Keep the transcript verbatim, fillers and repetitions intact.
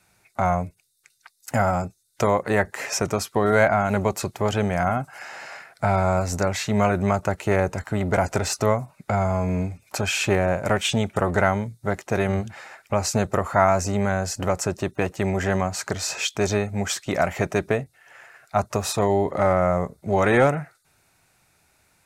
A, a to, jak se to spojuje, a nebo co tvořím já a s dalšíma lidma, tak je takový bratrstvo, um, což je roční program, ve kterém vlastně procházíme s dvaceti pěti mužema skrz čtyři mužský archetypy. A to jsou uh, warrior,